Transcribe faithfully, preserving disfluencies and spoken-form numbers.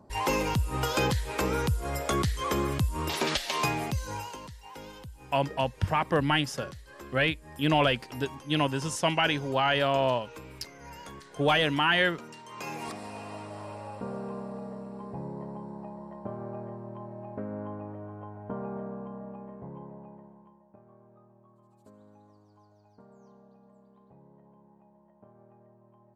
A, a proper mindset, right? You know, like, the, you know, this is somebody who I, uh, who I admire.